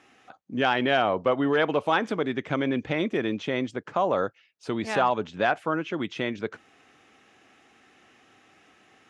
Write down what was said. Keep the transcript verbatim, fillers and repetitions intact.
Yeah, I know. But we were able to find somebody to come in and paint it and change the color. So we yeah. salvaged that furniture. We changed the